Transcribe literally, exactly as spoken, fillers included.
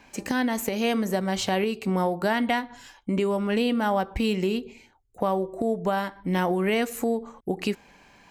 Tikana sehemu za mashariki mwa Uganda, ndio mlima wa pili kwa ukubwa na urefu uki